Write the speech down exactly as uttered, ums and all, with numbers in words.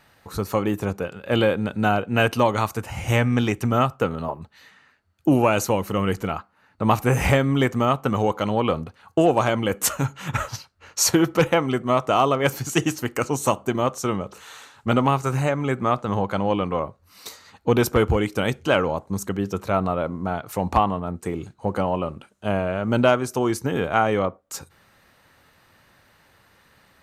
Också ett favoriträtt. Eller när, när ett lag har haft ett hemligt möte med någon. Oh, vad är svag för de ryktena. De har haft ett hemligt möte med Håkan Åhlund. Åh, vad hemligt. Superhemligt möte. Alla vet precis vilka som satt i mötesrummet. Men de har haft ett hemligt möte med Håkan Åhlund då. Och det spär ju på ryktena ytterligare då. Att man ska byta tränare med, från Pannanen till Håkan Åhlund. Eh, men där vi står just nu är ju att